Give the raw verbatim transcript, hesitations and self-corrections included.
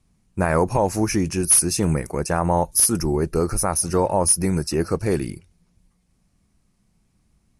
奶油泡芙是一只雌性美国家猫，饲主为德克萨斯州奥斯汀的杰克佩里。